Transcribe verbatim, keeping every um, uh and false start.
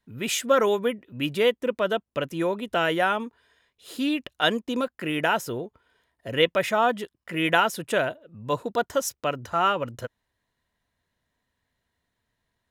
विश्वरोविड् विजेतृपदप्रतियोगितायां heat अन्तिमक्रीडासु repechage क्रीडासु च बहुपथस्पर्धा वर्धते।